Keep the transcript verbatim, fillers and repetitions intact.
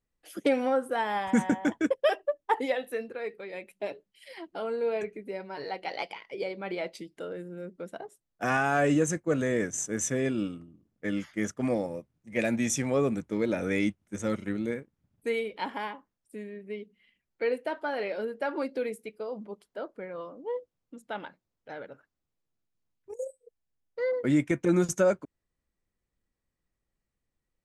Fuimos a allá al centro de Coyoacán, a un lugar que se llama La Calaca, y hay mariachi y todas esas cosas. Ah, ya sé cuál es. Es el, el que es como grandísimo donde tuve la date. Es horrible. Sí, ajá, sí, sí, sí. Pero está padre, o sea, está muy turístico un poquito, pero eh, no está mal, la verdad. Oye, ¿qué tal no estaba